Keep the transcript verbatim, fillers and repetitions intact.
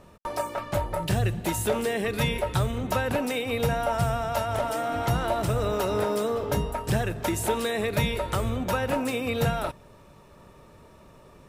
धरती सुनहरी अंबर नीला हो, धरती सुनहरी अंबर नीला।